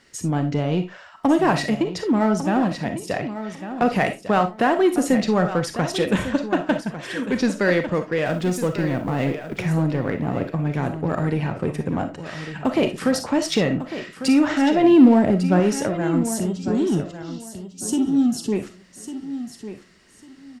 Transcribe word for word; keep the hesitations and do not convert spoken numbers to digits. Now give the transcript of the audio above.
It's Monday. Oh my gosh, I think tomorrow's oh Valentine's gosh, Day. Tomorrow's Valentine's okay, Day. well, that leads us okay, into our well, first question, our first question. which is very appropriate. I'm just looking at my calendar right now, like, oh my God, we're already halfway through the month. Okay, first question. Okay, first Do you question. have any more advice around self-love? Simple and straight. Simple and straight.